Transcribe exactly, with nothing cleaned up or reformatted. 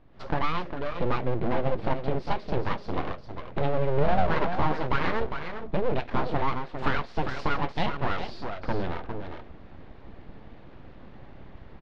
You might be delivering fifteen, sixteen decibels. And when you really want to close it down, you can get closer to five, six, seven, eight watts per minute.